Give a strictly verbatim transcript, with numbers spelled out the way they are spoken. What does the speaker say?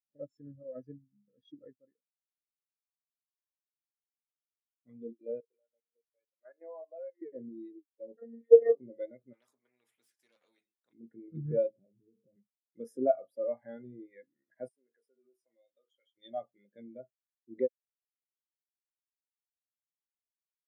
بس منها وعايزين نمشيه بأي طريقة. الحمد لله طلعنا كده كويس، مع إن هو والله يعني لو كان كنا بعناه كنا ناخد منه فلوس كتيرة قوي، كان ممكن نجيب مهم. بيها تعديل تاني. بس لا بصراحة يعني حاسس إن كاسادو لسه ما قدرش عشان يلعب في المكان ده وجاب